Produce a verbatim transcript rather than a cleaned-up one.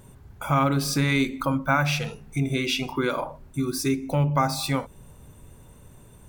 How to say compassion in Haitian Creole? You say compassion.